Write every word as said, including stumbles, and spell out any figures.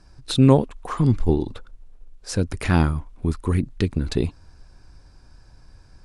"It's not crumpled," said the cow with great dignity.